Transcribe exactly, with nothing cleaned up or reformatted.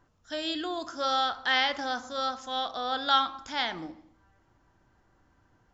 黑卢克艾特和 for a long time